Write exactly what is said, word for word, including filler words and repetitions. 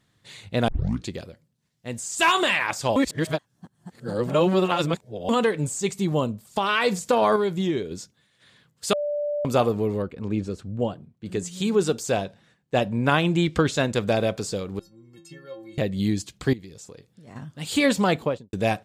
and I worked together. And some asshole curved over the one hundred sixty-one five-star reviews. So comes out of the woodwork and leaves us one because he was upset that ninety percent of that episode was material we had used previously. Yeah. Now here's my question to that